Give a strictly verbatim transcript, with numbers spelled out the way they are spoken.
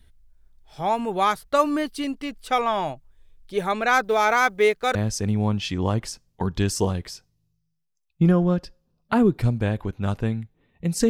हम वास्तवमे चिन्तित छलहुँ कि हमरा द्वारा baker ask anyone she likes or dislikes. You know what? I would come back with nothing and say